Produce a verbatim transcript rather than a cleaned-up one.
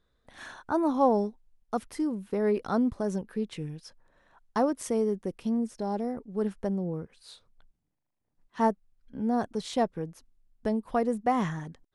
On the whole, of two very unpleasant creatures, I would say that the king's daughter would have been the worse, had not the shepherds been quite as bad.